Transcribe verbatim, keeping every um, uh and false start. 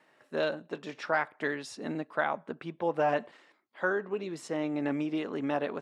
the the detractors in the crowd, the people that heard what he was saying and immediately met it with